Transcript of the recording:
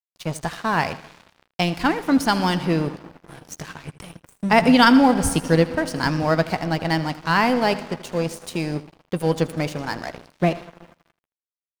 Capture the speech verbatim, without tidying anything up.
She has to hide. And coming from someone who loves to hide things, mm-hmm. I, you know, I'm more of a secretive person. I'm more of a, like, and I'm like, I like the choice to divulge information when I'm ready. Right.